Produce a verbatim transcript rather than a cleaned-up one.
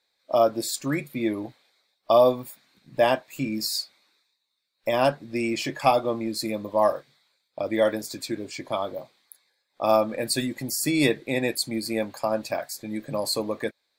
uh, the street view of that piece at the Chicago Museum of Art, uh, the Art Institute of Chicago. Um, and so you can see it in its museum context, and you can also look at